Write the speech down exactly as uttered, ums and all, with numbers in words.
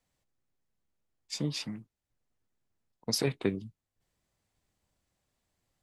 Sim, sim, com certeza.